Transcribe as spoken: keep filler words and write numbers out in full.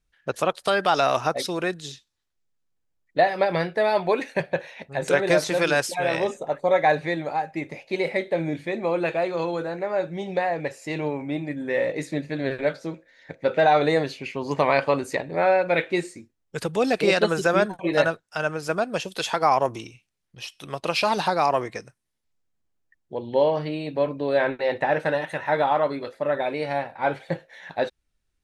اتفرجت طيب على هاكسو ريدج؟ لا، ما, ما انت بقى بقول ما اسامي تركزش في الافلام نفسها. انا الاسماء. بص اتفرج على الفيلم، أ- تحكي لي حته من الفيلم اقول لك ايوه هو ده، انما مين بقى مثله، مين ال- اسم الفيلم نفسه. فطلع عمليه مش مش مظبوطه معايا خالص يعني، ما بركزش. طب بقول لك ايه ايه، انا من قصه زمان يوري انا ده؟ انا من زمان ما شفتش حاجه عربي. مش ما ترشح لي حاجه عربي كده؟ والله برضو يعني انت عارف انا اخر حاجه عربي بتفرج عليها، عارف